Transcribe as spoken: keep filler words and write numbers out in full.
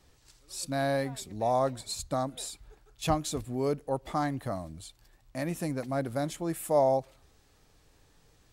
snags, logs, stumps, chunks of wood, or pine cones, anything that might eventually fall